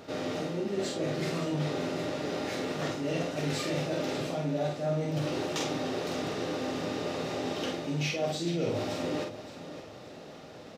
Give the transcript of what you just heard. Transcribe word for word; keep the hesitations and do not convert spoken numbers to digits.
I wouldn't expect to find there. I'd expect that to find that down in in shaft zero.